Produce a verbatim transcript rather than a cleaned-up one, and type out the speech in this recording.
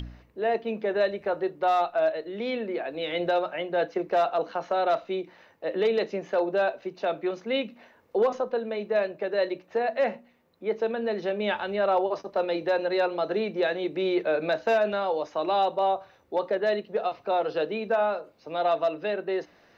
لكن كذلك ضد ليل، يعني عند عند تلك الخسارة في ليلة سوداء في الشامبيونز ليج. وسط الميدان كذلك تائه، يتمنى الجميع أن يرى وسط ميدان ريال مدريد يعني بمثانة وصلابة وكذلك بأفكار جديدة. سنرى فالفيردي